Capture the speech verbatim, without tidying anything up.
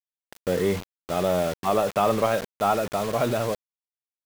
فايه، تعالى تعالى تعالى نروح تعالى تعالى نروح القهوه.